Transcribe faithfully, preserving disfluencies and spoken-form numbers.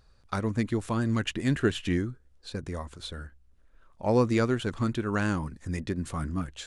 "I don't think you'll find much to interest you," said the officer. "All of the others have hunted around, and they didn't find much,"